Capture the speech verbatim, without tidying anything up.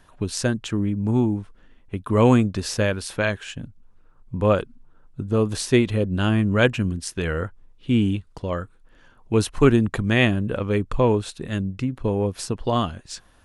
was sent to remove a growing dissatisfaction. But though the state had nine regiments there, he, Clark, was put in command of a post and depot of supplies.